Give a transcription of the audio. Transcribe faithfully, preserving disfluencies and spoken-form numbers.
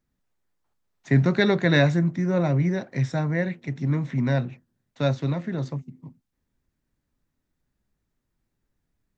Siento que lo que le da sentido a la vida es saber que tiene un final. O sea, suena filosófico.